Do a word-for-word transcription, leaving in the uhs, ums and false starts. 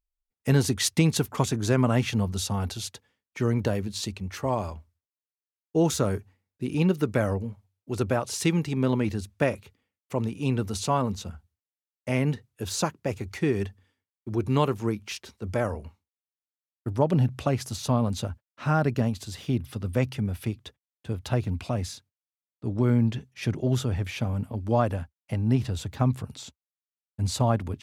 and his extensive cross-examination of the scientist during David's second trial. Also, the end of the barrel was about seventy millimetres back from the end of the silencer, and if suckback occurred, it would not have reached the barrel. If Robin had placed the silencer hard against his head for the vacuum effect to have taken place, the wound should also have shown a wider and neater circumference, inside which